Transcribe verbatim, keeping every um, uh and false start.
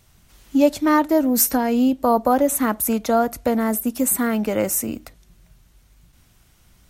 یک مرد روستایی با بار سبزیجات به نزدیک سنگ رسید.